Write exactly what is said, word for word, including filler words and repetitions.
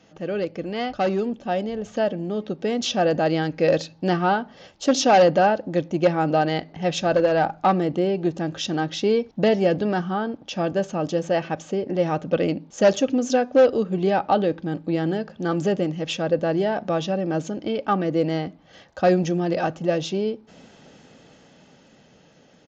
terorê kirine qayyum tayinê li ser nod û pênc şaredariyan kir. Niha çil şaredar girtîgehan dane. Hev şaredara Amedê Gülten Kuşanakşî beriya du mehan çardeh sal cezaya hepsê lê hat birîn. Selçuk Mizraklı û Hülya Alökmen uyanık namzedên hev şaredariya bajarê mezin ê Amedê ne. Qayyum Cumalî Atîla jî